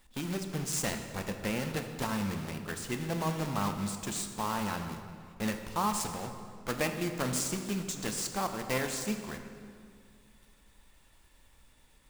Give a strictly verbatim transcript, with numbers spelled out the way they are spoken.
He has been sent by the band of diamond makers hidden among the mountains to spy on me, and if possible, prevent me from seeking to discover their secret.